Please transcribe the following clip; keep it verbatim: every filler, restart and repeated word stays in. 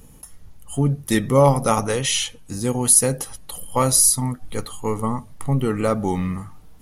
Route des Bords d'Ardèche, zéro sept, trois cent quatre-vingts Pont-de-la-Baume